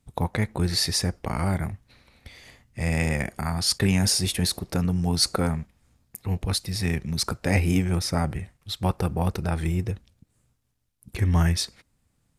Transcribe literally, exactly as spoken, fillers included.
qualquer coisa se separam. É, as crianças estão escutando música, como eu posso dizer, música terrível, sabe? Os bota-bota da vida. Que mais?